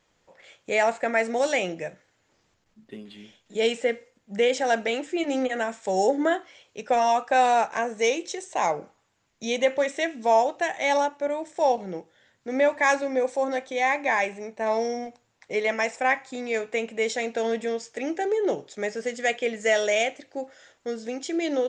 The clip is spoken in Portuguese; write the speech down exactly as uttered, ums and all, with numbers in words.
E aí ela fica mais molenga. Entendi. E aí você deixa ela bem fininha na forma e coloca azeite e sal. E aí depois você volta ela pro forno. No meu caso, o meu forno aqui é a gás, então ele é mais fraquinho, eu tenho que deixar em torno de uns trinta minutos. Mas se você tiver aqueles elétricos, uns vinte minutos